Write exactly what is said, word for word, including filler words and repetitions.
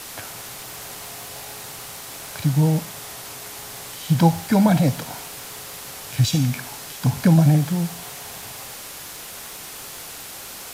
그리고 기독교만 해도, 개신교, 기독교만 해도